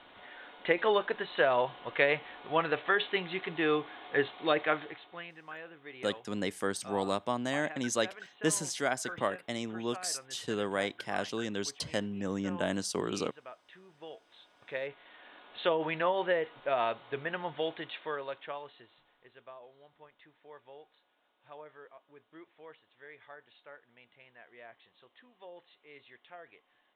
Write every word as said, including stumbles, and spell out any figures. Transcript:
take a look at the cell, okay? One of the first things you can do is, like I've explained in my other video. Like when they first roll uh, up on there, and he's like, this is Jurassic Park, and he looks to the right casually, and there's ten million dinosaurs up. About two volts, okay? So we know that uh, the minimum voltage for electrolysis is about one point two four volts. However, uh, with brute force, it's very hard to start and maintain that reaction. So two volts is your target.